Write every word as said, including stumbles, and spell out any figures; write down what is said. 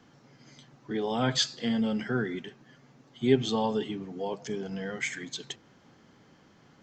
Relaxed and unhurried, he absolved that he would walk through the narrow streets of town.